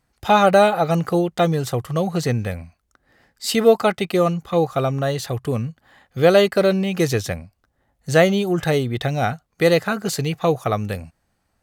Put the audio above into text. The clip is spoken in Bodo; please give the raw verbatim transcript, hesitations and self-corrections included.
फाहादआ आगानखौ तामिल सावथुनाव होजेनदों, शिवकार्तिकेयन फाव खालामनाय सावथुन वेलाइकरननि गेजेरजों, जायनि उल्थायै बिथाङा बेरेखा गोसोनि फाव खालामदों।